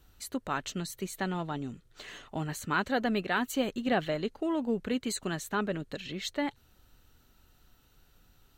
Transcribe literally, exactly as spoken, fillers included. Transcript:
stupačnosti stanovanju. Ona smatra da migracija igra veliku ulogu u pritisku na stambeno tržište,